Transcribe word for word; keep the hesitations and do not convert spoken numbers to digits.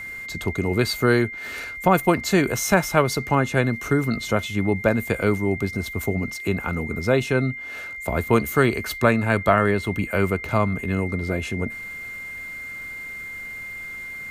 To talking all this through. five point two, assess how a supply chain improvement strategy will benefit overall business performance in an organisation. five point three, explain how barriers will be overcome in an organisation when